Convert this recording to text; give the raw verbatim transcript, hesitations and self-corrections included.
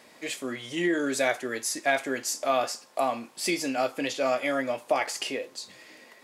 just for years after its after its uh, um, season uh, finished uh, airing on Fox Kids.